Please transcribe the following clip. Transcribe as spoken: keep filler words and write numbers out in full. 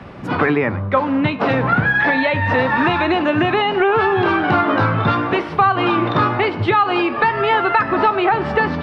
Brilliant. Go native, creative, living in the living room. This folly is jolly, bend me over backwards on me hostess.